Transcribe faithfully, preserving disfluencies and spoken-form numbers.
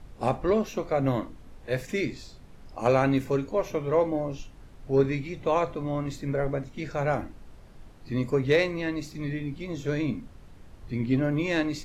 Απλός ο κανόν, ευθύς, αλλά ανηφορικός ο δρόμος που οδηγεί το άτομο στην πραγματική χαρά, την οικογένεια στην ειρηνική ζωή, την κοινωνία